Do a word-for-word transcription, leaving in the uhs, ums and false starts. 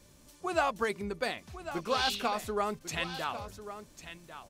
Without breaking the bank. Without the glass costs around ten dollars.